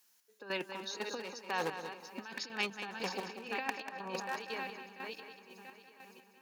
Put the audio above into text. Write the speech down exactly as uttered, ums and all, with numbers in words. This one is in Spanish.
del Consejo de Estado, máxima instancia jurídica y administrativa.